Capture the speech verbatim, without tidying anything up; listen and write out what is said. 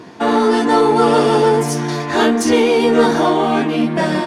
All in the woods, hunting the horny bat.